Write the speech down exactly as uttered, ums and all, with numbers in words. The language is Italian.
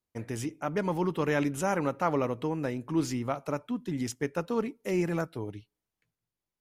Abbiamo voluto realizzare una tavola rotonda inclusiva tra tutti gli spettatori e i relatori.